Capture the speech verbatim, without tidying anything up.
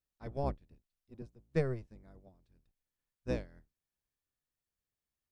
I wanted it. It is the very thing I wanted. There.